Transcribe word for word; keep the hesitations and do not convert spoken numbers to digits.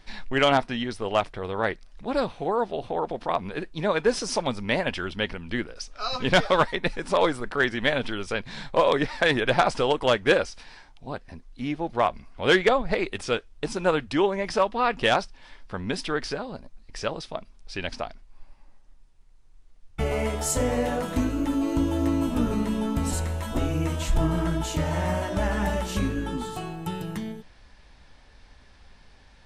We don't have to use the left or the right. What a horrible, horrible problem. It, you know, this is someone's manager is making them do this. Oh, you know, yeah. right? It's always the crazy manager that's saying, oh, yeah, it has to look like this. What an evil problem. Well, there you go. Hey, it's a it's another Dueling Excel podcast from Mister Excel, and Excel is fun. See you next time. Excel gurus, which one shall I choose?